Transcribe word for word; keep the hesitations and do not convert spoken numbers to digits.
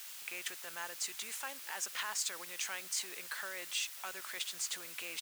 engage with them attitude. Do you find as a pastor when you're trying to encourage other Christians to engage,